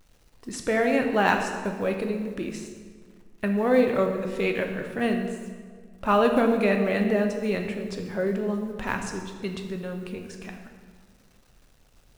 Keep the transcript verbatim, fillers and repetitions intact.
Despairing at last of awakening the beast, and worried over the fate of her friends, Polychrome again ran down to the entrance and hurried along the passage into the Gnome King's cavern.